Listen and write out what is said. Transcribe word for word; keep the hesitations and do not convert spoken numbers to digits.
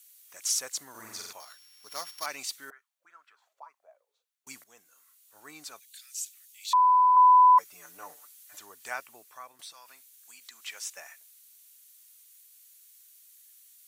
that sets Marines apart. With our fighting spirit, we don't just fight battles, we win them. Marines are the constant our nation fight the unknown, and through adaptable problem solving, we do just that.